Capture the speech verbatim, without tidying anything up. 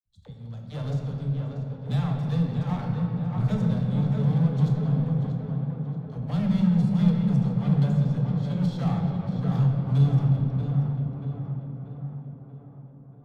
Like, yeah, let's go do, yeah, let's go do. Now, today, now, because of that, you know, just the one name you skip is the one message that you should have shot. Shot.